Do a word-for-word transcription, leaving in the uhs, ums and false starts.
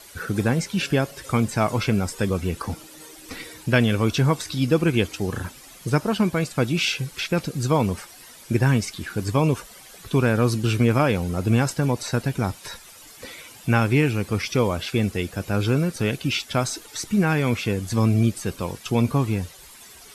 Gdański świat końca osiemnastego wieku. Daniel Wojciechowski, dobry wieczór. Zapraszam Państwa dziś w świat dzwonów, gdańskich dzwonów, które rozbrzmiewają nad miastem od setek lat. Na wieżę kościoła świętej Katarzyny co jakiś czas wspinają się dzwonnicy, to członkowie